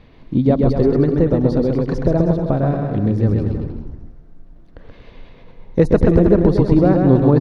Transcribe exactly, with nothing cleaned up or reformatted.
Y ya posteriormente vamos a ver lo que esperamos para el mes de abril. Esta primera diapositiva nos muestra